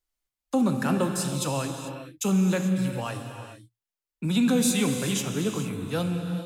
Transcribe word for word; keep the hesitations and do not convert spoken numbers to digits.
都能揀到自在，盡力而為。唔應該使用比賽嘅一個原因